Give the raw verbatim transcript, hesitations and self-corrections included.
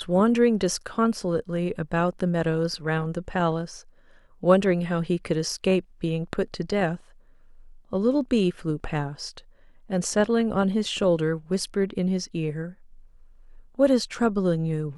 wandering disconsolately about the meadows round the palace, wondering how he could escape being put to death, a little bee flew past, and settling on his shoulder whispered in his ear, "What is troubling you,